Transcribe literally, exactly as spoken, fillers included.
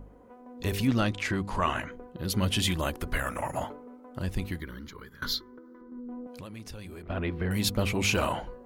If you like true crime as much as you like the paranormal, I think you're going to enjoy this. Let me tell you about a very special show